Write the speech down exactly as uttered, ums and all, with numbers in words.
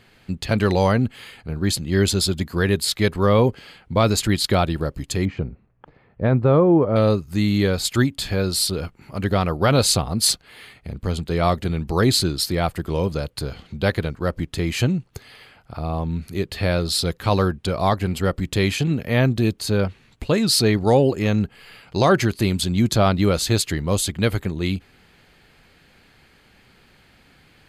Tenderloin, and in recent years has a degraded Skid Row by the Street Scotty reputation. And though uh, the uh, street has uh, undergone a renaissance, and present-day Ogden embraces the afterglow of that uh, decadent reputation, um, it has uh, colored uh, Ogden's reputation, and it uh, plays a role in larger themes in Utah and U S history, most significantly